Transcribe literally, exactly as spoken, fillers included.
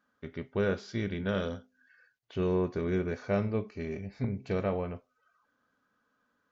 que, que pueda decir y nada. Yo te voy a ir dejando que, que ahora, bueno,